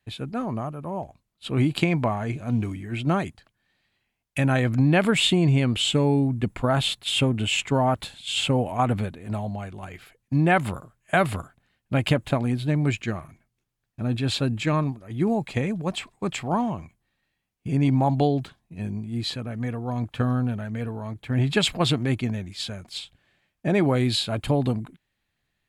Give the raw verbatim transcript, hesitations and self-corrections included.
I said, no, not at all. So he came by on New Year's night. And I have never seen him so depressed, so distraught, so out of it in all my life. Never, ever. And I kept telling him, his name was John. And I just said, John, are you okay? What's what's wrong? And he mumbled, and he said, I made a wrong turn, and I made a wrong turn. He just wasn't making any sense. Anyways, I told him,